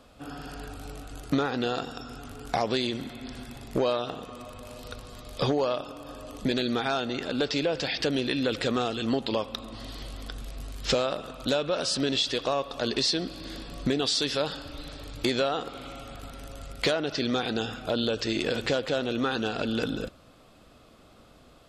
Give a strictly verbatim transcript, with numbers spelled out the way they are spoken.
معنى عظيم، وهو من المعاني التي لا تحتمل إلا الكمال المطلق، فلا بأس من اشتقاق الاسم من الصفة إذا كانت المعنى التي كان المعنى